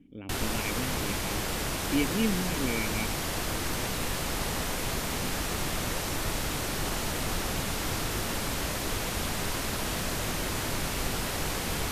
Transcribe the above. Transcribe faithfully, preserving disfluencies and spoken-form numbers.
หลับสบายมากเลยครับเปียกนิ่มมากเลยครับ